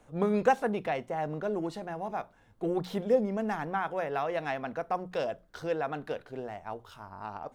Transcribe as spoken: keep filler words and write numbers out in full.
มึงก็สนิทกับไอ้แจมึงก็รู้ใช่ไหมว่าแบบกูคิดเรื่องนี้มานานมากเว้ยแล้วยังไงมันก็ต้องเกิดขึ้นแล้วมันเกิดขึ้นแล้วครับ